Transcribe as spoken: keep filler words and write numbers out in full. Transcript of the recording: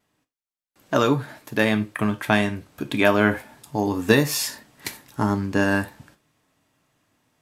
Hello, today I'm going to try and put together all of this and uh,